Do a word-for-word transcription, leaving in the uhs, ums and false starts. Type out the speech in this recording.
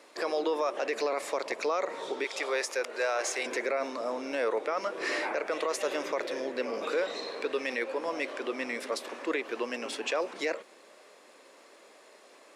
Ca Moldova a declarat foarte clar, obiectivul este de a se integra în Uniunea Europeană, iar pentru asta avem foarte mult de muncă pe domeniul economic, pe domeniul infrastructurii, pe domeniul social, iar